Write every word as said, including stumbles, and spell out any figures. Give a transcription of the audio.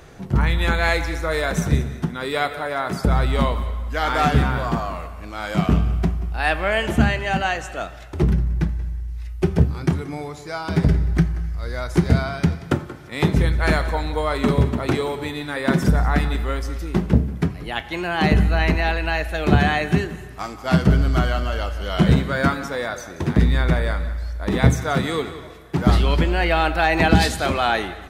Aina guys is I see. Na yakaya sa yo. Yada you in I I burn sign your Leicester. And the most I I ancient Aya Congo ayo ayo been in Ayasa University. Yakin I sign your nice Ayazis. And I been in Ayana Iva Yang Sayasi. Aina Layang. Ayasta Yul. You been a yarn tiny Leicester.